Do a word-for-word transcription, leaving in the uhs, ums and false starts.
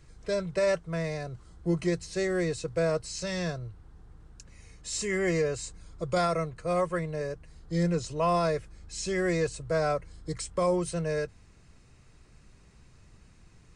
then that man will get serious about sin, serious about uncovering it in his life, serious about exposing it.